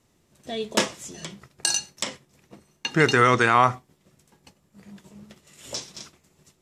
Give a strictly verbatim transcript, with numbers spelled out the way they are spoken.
低骨子。邊個掉喺我地下啊？